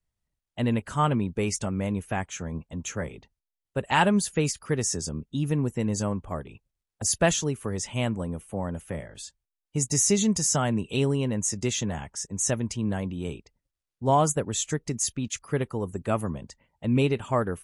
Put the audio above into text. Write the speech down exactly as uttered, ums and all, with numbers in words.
and an economy based on manufacturing and trade. But Adams faced criticism even within his own party, especially for his handling of foreign affairs. His decision to sign the Alien and Sedition Acts in seventeen ninety-eight, laws that restricted speech critical of the government and made it harder